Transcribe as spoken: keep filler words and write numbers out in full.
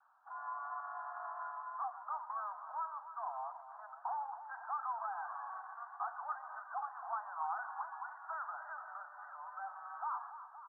According to W Y N R's weekly survey, here's the deal that's top.